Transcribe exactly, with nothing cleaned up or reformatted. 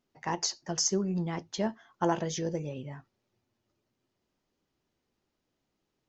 destacats del seu llinatge a la regió de Lleida.